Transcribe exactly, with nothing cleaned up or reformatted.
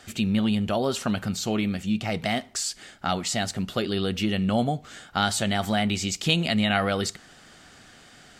fifty million dollars from a consortium of U K banks, uh, which sounds completely legit and normal. Uh, so now V'landys is king, and the N R L is...